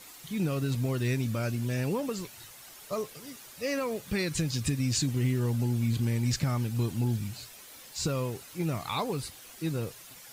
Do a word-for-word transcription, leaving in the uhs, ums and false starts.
You know this more than anybody, man. When was uh, they don't pay attention to these superhero movies, man, these comic book movies. So, you know, I was in a